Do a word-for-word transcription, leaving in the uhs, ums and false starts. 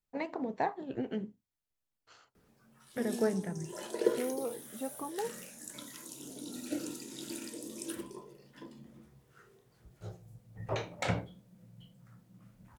como tal. mm, mm. Pero cuéntame. Yo, yo como,